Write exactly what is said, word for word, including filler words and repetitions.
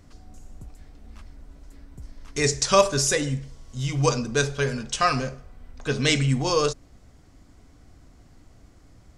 It's tough to say you, you wasn't the best player in the tournament, because maybe you was.